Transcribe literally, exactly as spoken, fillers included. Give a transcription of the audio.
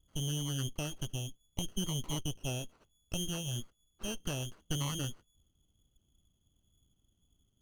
the nearly impossible, including copycat, umbrellas, hot dogs, bananas.